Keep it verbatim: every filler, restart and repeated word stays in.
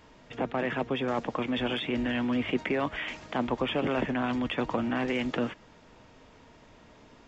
Esta pareja pues llevaba pocos meses residiendo en el municipio, tampoco se relacionaban mucho con nadie, entonces